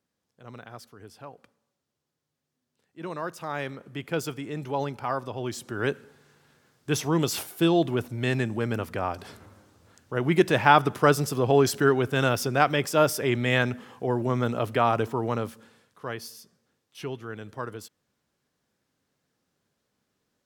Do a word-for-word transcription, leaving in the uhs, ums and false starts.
and I'm going to ask for his help. You know, in our time, because of the indwelling power of the Holy Spirit, this room is filled with men and women of God, right? We get to have the presence of the Holy Spirit within us, and that makes us a man or woman of God if we're one of Christ's children and part of his